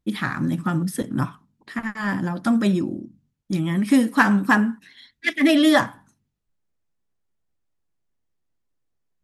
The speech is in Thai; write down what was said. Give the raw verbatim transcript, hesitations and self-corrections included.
ที่ถามในความรู้สึกเนาะถ้าเราต้องไปอยู่อย่างนั้นคือความความถ้าจะให้เลือก